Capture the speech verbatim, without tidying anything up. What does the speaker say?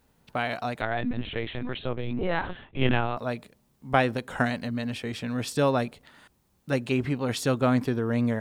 by like our administration. We're still being, yeah, you know, like by the current administration. We're still like, like gay people are still going through the ringer